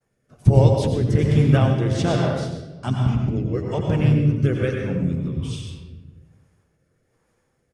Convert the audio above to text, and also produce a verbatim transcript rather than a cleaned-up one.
Folks were taking down their shutters, and people were opening their bedroom windows.